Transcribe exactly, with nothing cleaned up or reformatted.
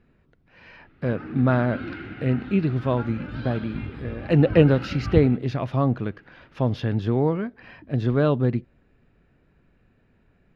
Uh, maar in ieder geval die, bij die, uh, en, en dat systeem is afhankelijk van sensoren. En zowel bij die